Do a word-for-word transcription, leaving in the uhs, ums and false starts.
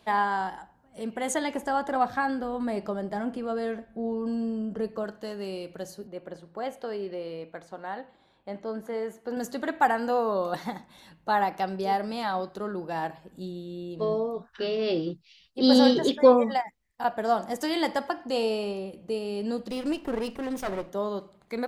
La empresa en la que estaba trabajando me comentaron que iba a haber un recorte de, presu- de presupuesto y de personal. Entonces, pues me estoy preparando para cambiarme a otro lugar. Y, Ok. y pues ahorita Y, y estoy en con, la... Ah, perdón, estoy en la etapa de, de nutrir mi currículum sobre todo. ¿Qué me